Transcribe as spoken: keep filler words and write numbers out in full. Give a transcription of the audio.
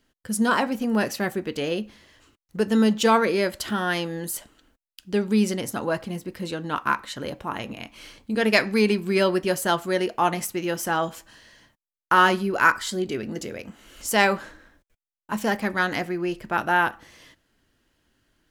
because not everything works for everybody. But the majority of times, the reason it's not working is because you're not actually applying it. You've got to get really real with yourself, really honest with yourself. Are you actually doing the doing? So I feel like I rant every week about that.